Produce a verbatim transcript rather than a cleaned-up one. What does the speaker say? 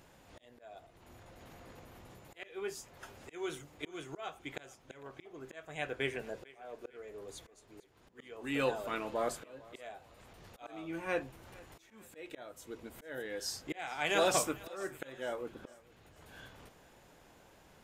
and uh, it, it was it was it was rough because there were people that definitely had the vision that File Obliterator was supposed to be real real final boss fight. Yeah, uh, I mean you had two fake outs with Nefarious. Yeah, I know. Plus the third fake out with the.